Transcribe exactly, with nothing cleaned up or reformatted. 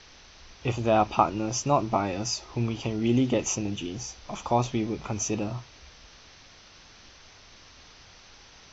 If there are partners, not buyers, whom we can really get synergies, of course we would consider.